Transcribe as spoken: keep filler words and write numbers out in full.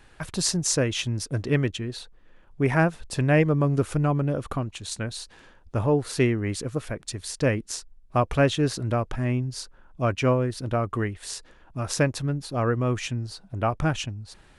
After sensations and images, we have, to name among the phenomena of consciousness, the whole series of affective states, our pleasures and our pains, our joys and our griefs, our sentiments, our emotions, and our passions.